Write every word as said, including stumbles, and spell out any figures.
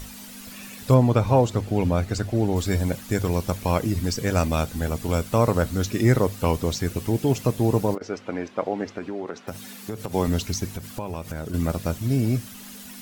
Tuo on muuten hauska kulma. Ehkä se kuuluu siihen tietyllä tapaa ihmiselämään, että meillä tulee tarve myöskin irrottautua siitä tutusta, turvallisesta, niistä omista juurista, jotta voi myöskin sitten palata ja ymmärtää, että niin,